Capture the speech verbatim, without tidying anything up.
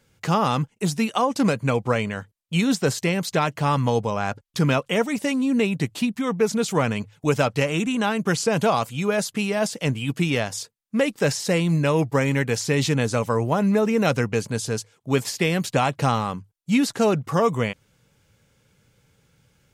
Com is the ultimate no-brainer. Use the Stamps dot com mobile app to mail everything you need to keep your business running with up to eighty-nine percent off U S P S and U P S. Make the same no-brainer decision as over one million other businesses with Stamps dot com. Use code PROGRAM.